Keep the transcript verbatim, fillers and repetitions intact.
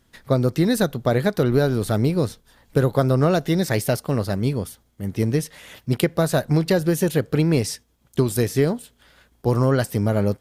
Cuando tienes a tu pareja te olvidas de los amigos, pero cuando no la tienes ahí estás con los amigos, ¿me entiendes? ¿Y qué pasa? Muchas veces reprimes tus deseos por no lastimar al otro.